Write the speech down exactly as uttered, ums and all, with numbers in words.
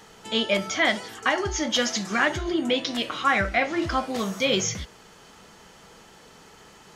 eight, and ten, I would suggest gradually making it higher every couple of days